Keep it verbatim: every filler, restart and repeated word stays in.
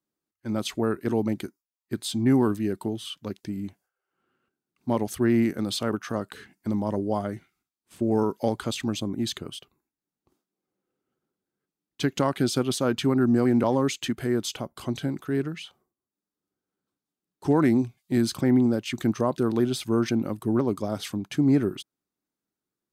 And that's where it'll make it its newer vehicles like the Model three and the Cybertruck and the Model Y for all customers on the East Coast. TikTok has set aside two hundred million dollars to pay its top content creators. Corning is claiming that you can drop their latest version of Gorilla Glass from two meters.